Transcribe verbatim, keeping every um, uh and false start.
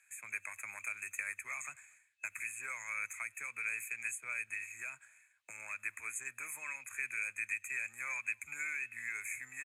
départementale des territoires. Plusieurs tracteurs de la F N S E A et des J A ont déposé devant l'entrée de la D D T à Niort des pneus et du fumier